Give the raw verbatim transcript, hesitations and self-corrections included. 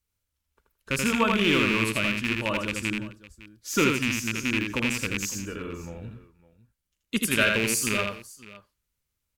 可是外面有流传一句话，就是设计师是工程师的噩梦，一直以来都是啊。